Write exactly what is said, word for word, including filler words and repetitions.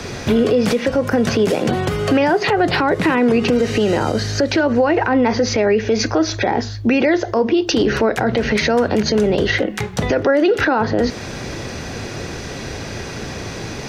is difficult conceiving. Males have a hard time reaching the females, so to avoid unnecessary physical stress, breeders O P T for artificial insemination. The birthing process